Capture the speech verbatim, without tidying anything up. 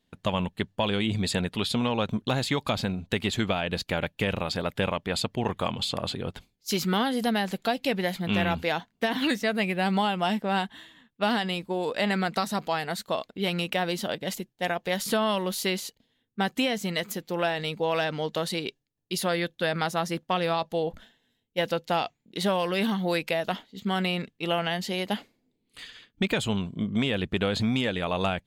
tavannutkin paljon ihmisiä, niin tulisi sellainen olo, että lähes jokaisen tekisi hyvää edes käydä kerran siellä terapiassa purkaamassa asioita. Siis mä oon sitä mieltä, että kaikkea pitäisi mennä mm. terapiaan. Tämä olisi jotenkin tämä maailma ehkä vähän, vähän niin kuin enemmän tasapainossa, kun jengi kävisi oikeasti terapiassa. Se on ollut siis, mä tiesin, että se tulee niin kuin olemaan mulla tosi iso juttu ja mä saan siitä paljon apua. Ja tota, se on ollut ihan huikeeta. Siis mä oon niin iloinen siitä. Mikä sun mielipide olisi mielialalääkkeistä